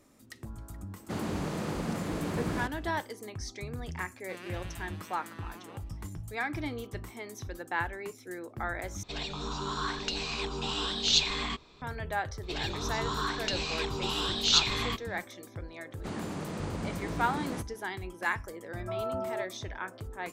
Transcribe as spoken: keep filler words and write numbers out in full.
The Chronodot is an extremely accurate real-time clock module. We aren't going to need the pins for the battery through R S T. Chronodot to the underside of the protoboard facing the opposite direction from the Arduino. If you're following this design exactly, the remaining header should occupy